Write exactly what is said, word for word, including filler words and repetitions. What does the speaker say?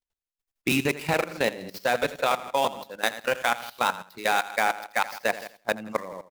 Bydd y cerflun yn sefyll ar bont yn edrych allan tuag at Gastell Penfro.